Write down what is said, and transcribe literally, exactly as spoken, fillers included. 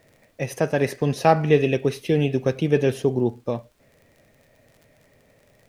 È stata responsabile delle questioni educative del suo gruppo.